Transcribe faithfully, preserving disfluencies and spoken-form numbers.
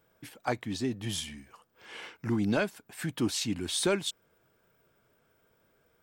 accusé d'usure. Louis neuf fut aussi le seul